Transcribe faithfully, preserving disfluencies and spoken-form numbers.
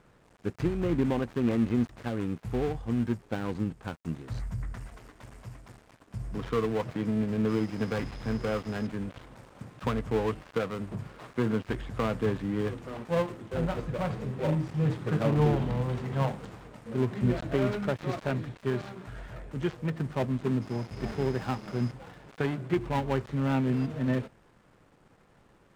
The team may be monitoring engines carrying four hundred thousand passengers. We're sort of watching in the region of eight to ten thousand engines, twenty-four seven, three hundred sixty-five days a year. Well, and that's the question, is this pretty normal or is it not? We're looking at speeds, pressures, temperatures. We're just nipping problems in the bud before they happen. So you, people aren't waiting around in, in a